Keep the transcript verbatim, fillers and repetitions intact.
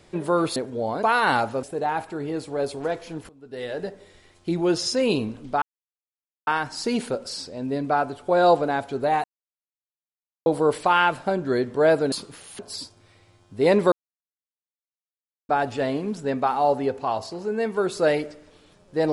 in verse one, five, that after his resurrection from the dead, he was seen by, by Cephas, and then by the twelve, and after that, over five hundred brethren. Then verse by James, then by all the apostles, and then verse eight, then